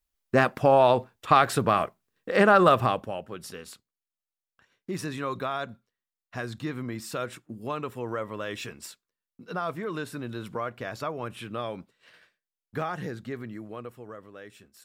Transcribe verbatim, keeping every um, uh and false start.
that Paul talks about. And I love how Paul puts this. He says, you know, God has given me such wonderful revelations. Now, if you're listening to this broadcast, I want you to know God has given you wonderful revelations.